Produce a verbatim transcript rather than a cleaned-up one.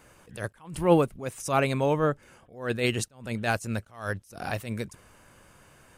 they're comfortable with, with sliding him over, or they just don't think that's in the cards. I think it's